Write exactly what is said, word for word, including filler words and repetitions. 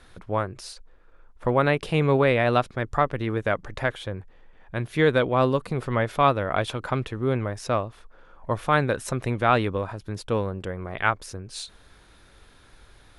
at once. For when I came away I left my property without protection, and fear that while looking for my father I shall come to ruin myself, or find that something valuable has been stolen during my absence."